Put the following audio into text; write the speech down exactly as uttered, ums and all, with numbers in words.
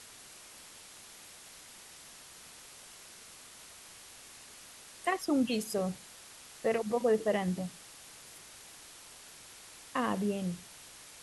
Casi un guiso, pero un poco diferente. Ah, bien.